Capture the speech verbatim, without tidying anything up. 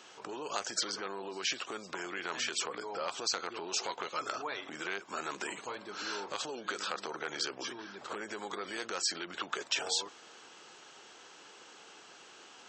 ბოლო ათი წლის განმავლობაში თქვენ ბევრი რამ შეცვალეთ და ახლა საქართველოს სხვა ქვეყანაა, ვიდრე მანამდე იყო. ახლა უკეთ ხართ ორგანიზებული. თქვენი დემოკრატია გაცილებით უკეთ ჩანს.